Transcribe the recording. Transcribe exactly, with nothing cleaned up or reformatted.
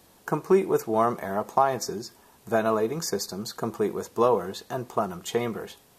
complete with warm air appliances, ventilating systems complete with blowers and plenum chambers.